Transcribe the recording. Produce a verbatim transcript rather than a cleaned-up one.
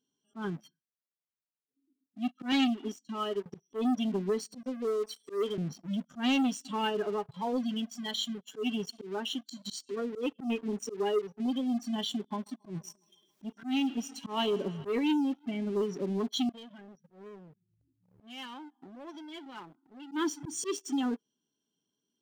Front. Ukraine is tired of defending the rest of the world's freedoms. Ukraine is tired of upholding international treaties for Russia to just throw their commitments away with little international consequence. Ukraine is tired of burying their families and watching their homes burn. Now, more than ever, we must persist in our